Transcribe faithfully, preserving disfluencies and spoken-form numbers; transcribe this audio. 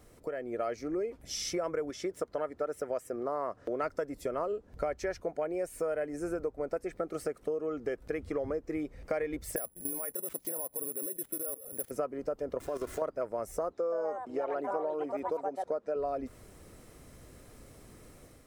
Curea Nirajului și am reușit, săptămâna viitoare se va semna un act adițional ca aceeași companie să realizeze documentație și pentru sectorul de trei kilometri care lipsea. Mai trebuie să obținem acordul de mediu, studiul de fezabilitate într-o fază foarte avansată, iar la nivelul anului viitor vom scoate la